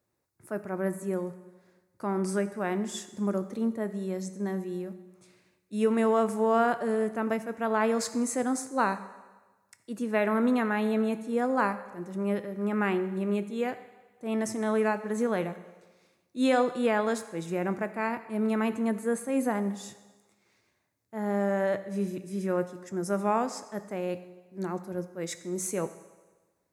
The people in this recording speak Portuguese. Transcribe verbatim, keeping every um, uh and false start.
Foi para o Brasil com dezoito anos, demorou trinta dias de navio. E o meu avô uh, também foi para lá e eles conheceram-se lá. E tiveram a minha mãe e a minha tia lá. Portanto, a minha, a minha mãe e a minha tia têm nacionalidade brasileira. E ele e elas depois vieram para cá e a minha mãe tinha dezasseis anos. Uh, vive, viveu aqui com os meus avós, até na altura depois conheceu